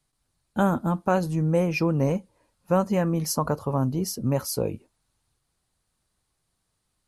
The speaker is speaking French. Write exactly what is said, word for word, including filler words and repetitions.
un impasse du May Jaunet, vingt et un mille cent quatre-vingt-dix Merseuil